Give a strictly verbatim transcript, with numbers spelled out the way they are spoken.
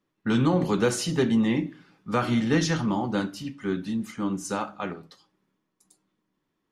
Le nombre d'acides aminés varie légèrement d'un type d'influenza à l'autre.